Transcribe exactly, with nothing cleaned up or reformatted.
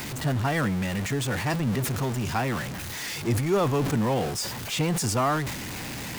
ten hiring managers are having difficulty hiring. If you have open roles, chances are